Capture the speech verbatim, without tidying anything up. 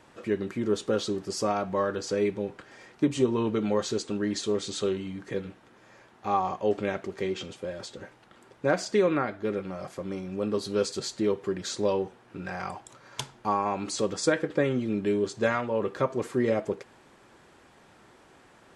your computer, especially with the sidebar disabled. Gives you a little bit more system resources so you can uh, open applications faster. That's still not good enough. I mean, Windows Vista is still pretty slow now. Um, so the second thing you can do is download a couple of free applications.